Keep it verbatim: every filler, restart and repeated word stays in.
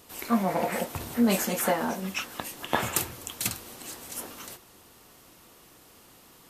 Oh, it makes me sad.